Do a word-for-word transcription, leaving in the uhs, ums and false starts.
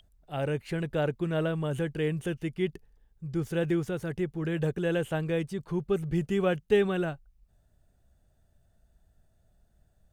आरक्षण कारकुनाला माझं ट्रेनचं तिकीट दुसऱ्या दिवसासाठी पुढे ढकलायला सांगायची खूपच भीती वाटतेय मला.